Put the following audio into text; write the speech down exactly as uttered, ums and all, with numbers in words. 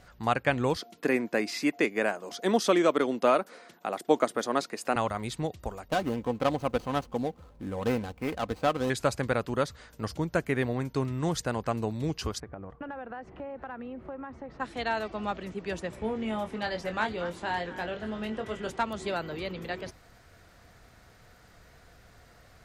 marcan los treinta y siete grados. Hemos salido a preguntar a las pocas personas que están ahora mismo por la calle. Encontramos a personas como Lorena, que a pesar de estas temperaturas nos cuenta que de momento no está notando mucho este calor. No, la verdad es que para mí fue más exagerado como a principios de junio, finales de mayo. O sea, el calor de momento pues lo estamos llevando bien y mira que...